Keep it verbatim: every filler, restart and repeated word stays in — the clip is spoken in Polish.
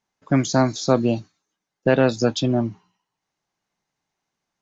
"Rzekłem sam w sobie: teraz zaczynam."